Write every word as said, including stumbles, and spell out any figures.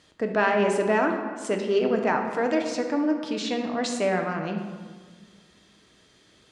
"Goodbye, Isabel," said he without further circumlocution or ceremony.